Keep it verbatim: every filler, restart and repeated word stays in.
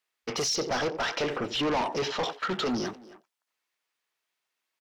été séparés par quelques violents efforts plutoniens.